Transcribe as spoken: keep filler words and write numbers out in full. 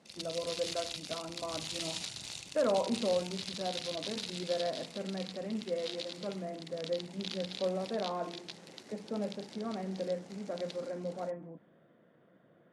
il lavoro della vita, immagino, però i soldi ci servono per vivere e per mettere in piedi eventualmente dei business collaterali che sono effettivamente le attività che vorremmo fare in futuro.